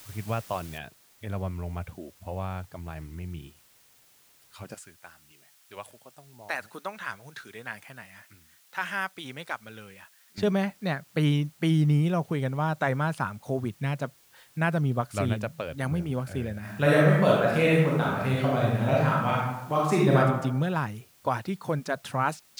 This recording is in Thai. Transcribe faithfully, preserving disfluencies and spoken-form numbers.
เขาคิดว่าตอนเนี้ยเอราวัณลงมาถูกเพราะว่ากำไรมันไม่มีเขาจะซื้อตามดีไหมหรือว่าคุณก็ต้องมองแต่คุณต้องถามว่าคุณถือได้นานแค่ไหนอะถ้าห้าปีไม่กลับมาเลยอะเชื่อไหมเนี่ยปีปีนี้เราคุยกันว่าไตรมาสสามโควิดน่าจะน่าจะมีวัคซีนยังไม่มีวัคซีนเลยนะเรายังไม่เปิดประเทศคนต่างประเทศเข้ามาเลยนะแล้วถามว่าวัคซีนจะมาจริงๆเมื่อไหร่กว่าที่คนจะ trust